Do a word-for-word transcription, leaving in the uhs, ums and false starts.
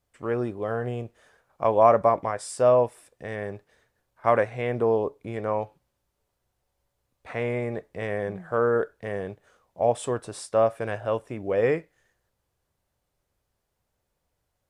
really learning a lot about myself and how to handle, you know, pain and hurt and all sorts of stuff in a healthy way.